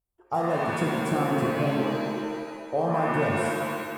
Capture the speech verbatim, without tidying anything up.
I'd like to take the time to thank all my guests